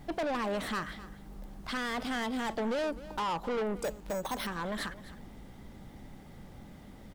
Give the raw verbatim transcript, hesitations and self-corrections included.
ไม่เป็นไรค่ะทาทาทาตรงที่คุณลุงเจ็บตรงข้อเท้านะคะ